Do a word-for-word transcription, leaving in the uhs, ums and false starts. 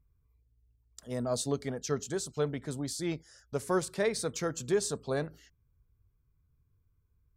in us looking at church discipline, because we see the first case of church discipline